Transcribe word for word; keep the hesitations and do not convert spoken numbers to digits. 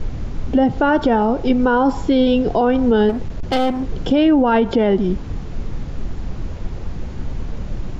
Blephagel Emulsing Ointment and K Y Jelly.